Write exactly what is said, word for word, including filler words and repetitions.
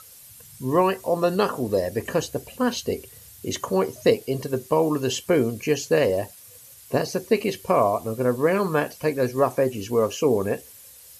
right on the knuckle there, because the plastic is quite thick into the bowl of the spoon just there. That's the thickest part, and I'm going to round that to take those rough edges where I've sawn it.